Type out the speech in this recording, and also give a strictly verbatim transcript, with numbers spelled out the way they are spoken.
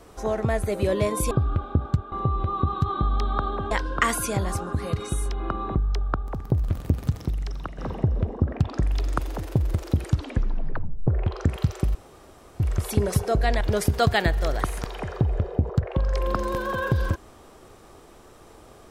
Formas de violencia hacia las mujeres. Si nos tocan, a, nos tocan a todas.